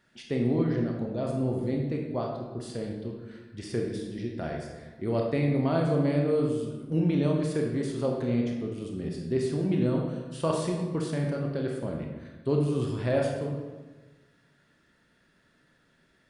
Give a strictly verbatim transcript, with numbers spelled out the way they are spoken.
A gente tem hoje na Comgás noventa e quatro por cento de serviços digitais. Eu atendo mais ou menos um milhão de serviços ao cliente todos os meses. Desse um milhão, só cinco por cento é no telefone. Todos os restos